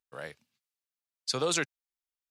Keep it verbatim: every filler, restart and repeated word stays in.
right? So those are